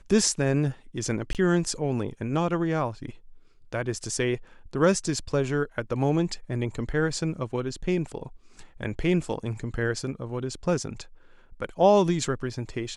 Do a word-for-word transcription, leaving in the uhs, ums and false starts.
This, then, is an appearance only, and not a reality. That is to say, the rest is pleasure at the moment and in comparison of what is painful, and painful in comparison of what is pleasant. But all these representations